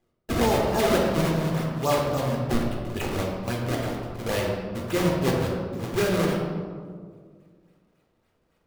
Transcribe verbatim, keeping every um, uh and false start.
Welcome to the Minecraft, where you can build